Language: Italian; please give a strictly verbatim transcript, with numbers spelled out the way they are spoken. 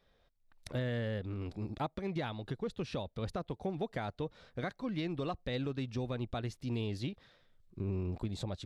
Eh, apprendiamo che questo sciopero è stato convocato raccogliendo l'appello dei giovani palestinesi. Quindi insomma ci